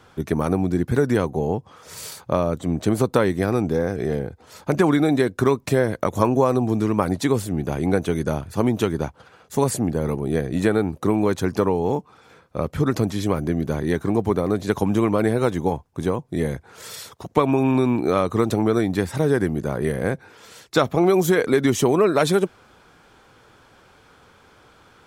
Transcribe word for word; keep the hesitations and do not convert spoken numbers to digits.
이렇게 많은 분들이 패러디하고 아, 좀 재밌었다 얘기하는데 예. 한때 우리는 이제 그렇게 광고하는 분들을 많이 찍었습니다. 인간적이다, 서민적이다, 속았습니다, 여러분. 예, 이제는 그런 거에 절대로 아, 표를 던지시면 안 됩니다. 예, 그런 것보다는 진짜 검증을 많이 해가지고 그죠? 예, 국밥 먹는 아, 그런 장면은 이제 사라져야 됩니다. 예, 자, 박명수의 라디오 쇼 오늘 날씨가 좀